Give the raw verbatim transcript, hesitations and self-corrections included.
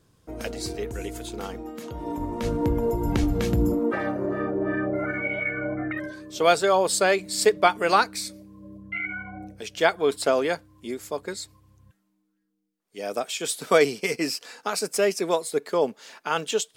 Edited it ready for tonight. So as I always say, sit back, relax. As Jack will tell you, you fuckers. Yeah, that's just the way he is. That's a taste of what's to come. And just